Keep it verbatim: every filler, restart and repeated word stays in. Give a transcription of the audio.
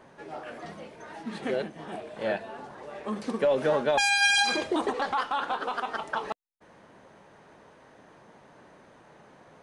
Good? Yeah. Go, go, go.